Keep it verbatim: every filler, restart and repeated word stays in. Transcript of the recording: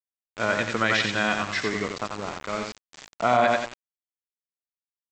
uh, information there. I'm sure you got tons of that, guys. Uh,